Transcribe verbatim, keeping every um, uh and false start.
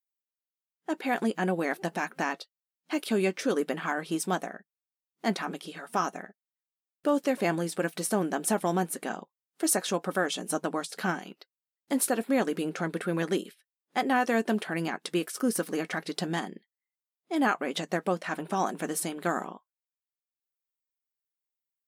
apparently unaware of the fact that had Kyoya truly been Haruhi's mother, and Tamaki her father, both their families would have disowned them several months ago for sexual perversions of the worst kind, instead of merely being torn between relief at neither of them turning out to be exclusively attracted to men, and outrage at their both having fallen for the same girl.